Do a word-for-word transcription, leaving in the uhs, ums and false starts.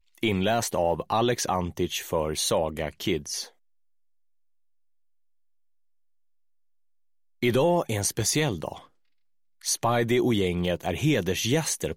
Inläst av Alex Antich för Saga Kids. Idag är en speciell dag. Spidey och gänget är hedersgäster